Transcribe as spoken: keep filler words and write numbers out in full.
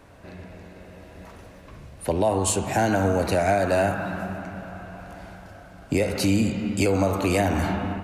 فالله سبحانه وتعالى يأتي يوم القيامة